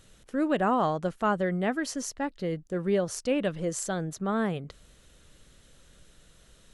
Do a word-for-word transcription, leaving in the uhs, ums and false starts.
Through it all, the father never suspected the real state of his son's mind.